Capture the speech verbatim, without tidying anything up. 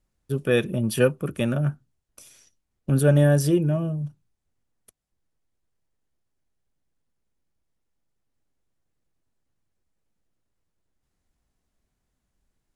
súper en shock porque no, un sonido así, no.